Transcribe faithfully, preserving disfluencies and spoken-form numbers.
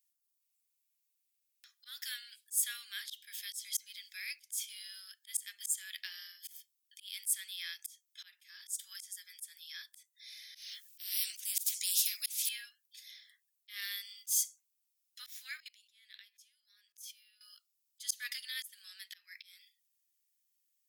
Welcome so much, Professor Swedenborg, to this episode of the Insaniat podcast, Voices of Insaniat. I'm pleased to be here with you. And before we begin, I do want to just recognize the moment that we're in.